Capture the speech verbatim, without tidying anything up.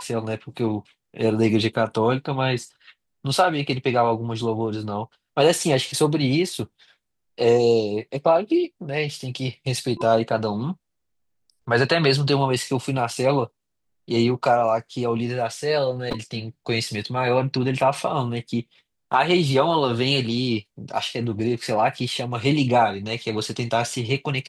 Marcelo na época que eu era da igreja católica, mas não sabia que ele pegava algumas louvores, não. Mas assim, acho que sobre isso, é, é claro que, né, a gente tem que respeitar aí cada um, mas até mesmo tem uma vez que eu fui na célula, e aí o cara lá que é o líder da célula, né, ele tem conhecimento maior e tudo, ele tava falando, né, que a região, ela vem ali, acho que é do grego, sei lá, que chama religare, né, que é você tentar se reconectar